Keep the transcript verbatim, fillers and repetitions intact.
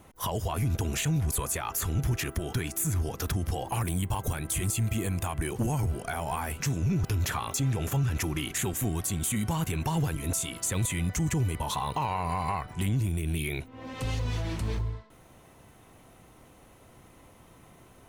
豪华运动生物座驾从不止步对自我的突破。二零一八款全新 B M W 五二五 L I 瞩目登场，金融方案助力，首付仅需八点八万元起。详询株洲美宝行二二二二零零零零。